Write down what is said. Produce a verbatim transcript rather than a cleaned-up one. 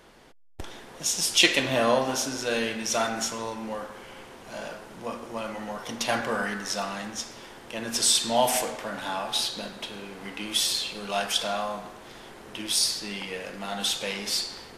This is Chicken Hill. This is a design that's a little more, uh, one of our more contemporary designs. Again, it's a small footprint house meant to reduce your lifestyle, reduce the uh, amount of space.